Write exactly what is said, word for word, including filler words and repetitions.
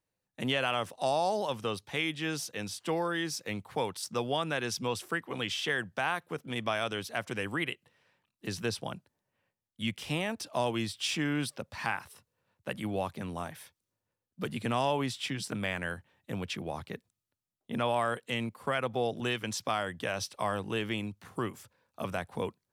And yet, out of all of those pages and stories and quotes, the one that is most frequently shared back with me by others after they read it is this one. You can't always choose the path that you walk in life, but you can always choose the manner in which you walk it. You know, our incredible Live Inspired guests are living proof of that quote.